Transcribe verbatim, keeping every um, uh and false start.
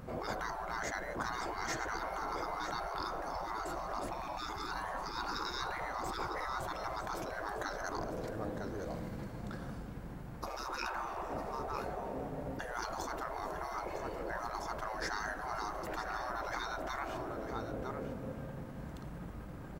وحده لا شريك له وأشهد أن محمدا عبده ورسوله صلى الله عليه وعلى آله وصحبه وسلم تسليما كثيرا تسليما كثيرا أما بعد أما بعد أيها الأخوة المؤمنون أيها الأخوة المشاهدون والمستمعون لهذا الدرس لهذا الدرس